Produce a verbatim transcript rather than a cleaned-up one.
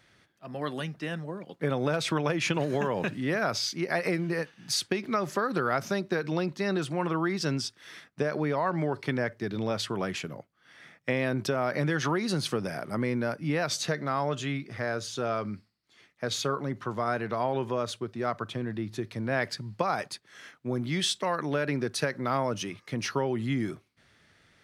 A more LinkedIn world. In a less relational world, yes. Yeah, and uh, speak no further. I think that LinkedIn is one of the reasons that we are more connected and less relational. And uh, and there's reasons for that. I mean, uh, yes, technology has um, has certainly provided all of us with the opportunity to connect. But when you start letting the technology control you,